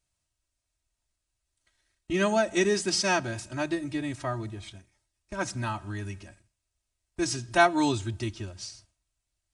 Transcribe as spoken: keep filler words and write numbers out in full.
You know what? It is the Sabbath, and I didn't get any firewood yesterday. God's not really good. This is that rule is ridiculous.